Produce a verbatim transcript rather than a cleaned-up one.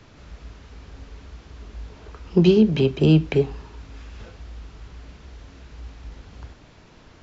биби биби